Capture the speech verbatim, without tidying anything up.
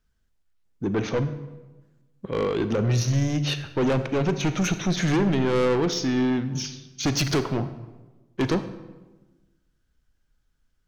Des belles femmes. Euh, Il y a de la musique. Ouais, il y a un peu- en fait, je touche à tous les sujets, mais euh, ouais, c'est c'est TikTok, moi. Et toi?